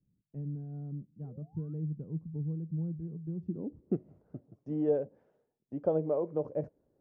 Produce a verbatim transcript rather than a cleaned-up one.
En uh, ja, dat uh, levert ook een behoorlijk mooi beeldje op. die, uh, die kan ik me ook nog echt